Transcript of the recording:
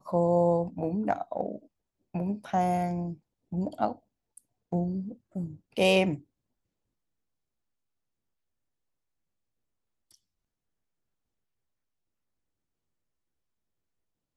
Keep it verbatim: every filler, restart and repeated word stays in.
khô, bún đậu, bún thang, bún ốc, bún ừ, kem.